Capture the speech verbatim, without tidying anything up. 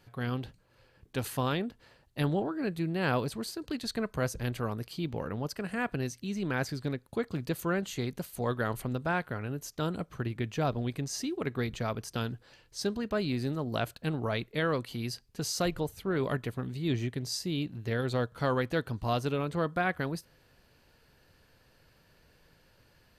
background defined. And what we're going to do now is we're simply just going to press enter on the keyboard. And what's going to happen is EasyMask is going to quickly differentiate the foreground from the background. And it's done a pretty good job. And we can see what a great job it's done simply by using the left and right arrow keys to cycle through our different views. You can see there's our car right there composited onto our background. We